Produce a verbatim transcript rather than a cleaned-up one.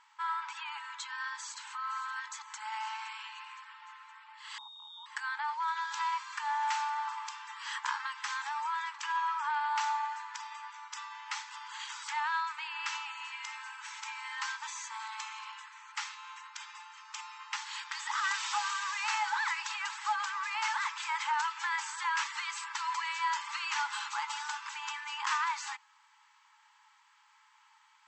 Found you just for today. Gonna wanna let go. I'm not gonna wanna go home. Tell me you feel the same. 'Cause I'm for real, are you for real? I can't help myself, it's the way I feel when you look me in the eyes like